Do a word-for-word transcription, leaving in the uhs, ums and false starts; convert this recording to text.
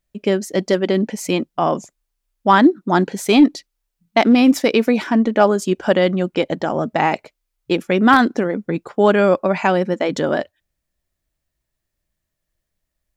gives a dividend percent of one, one percent. That means for every one hundred dollars you put in, you'll get a dollar back every month or every quarter or however they do it.